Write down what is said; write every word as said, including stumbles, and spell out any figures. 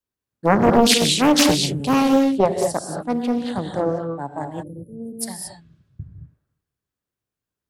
我嗰啲全家全街約十五分鐘後到，麻煩你哋呢陣